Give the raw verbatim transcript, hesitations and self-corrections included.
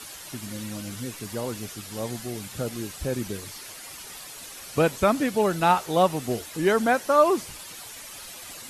speaking to anyone in here, because y'all are just as lovable and cuddly as teddy bears. But some people are not lovable. Have you ever met those?